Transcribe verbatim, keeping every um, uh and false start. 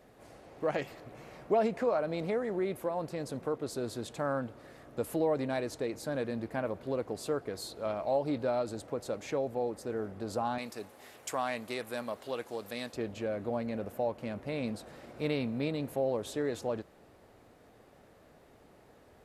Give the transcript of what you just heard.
Right. Well, he could. I mean, Harry Reid, for all intents and purposes, has turned the floor of the United States Senate into kind of a political circus. Uh, all he does is puts up show votes that are designed to try and give them a political advantage uh, going into the fall campaigns. Any meaningful or serious legislation